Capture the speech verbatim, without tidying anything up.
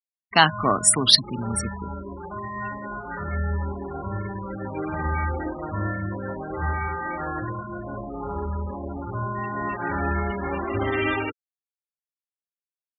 Kako slušati muziku.